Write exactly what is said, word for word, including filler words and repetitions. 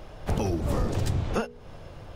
Over.